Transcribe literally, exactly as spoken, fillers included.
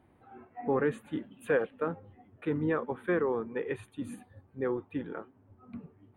Por esti certa, ke mia ofero ne estis neutila.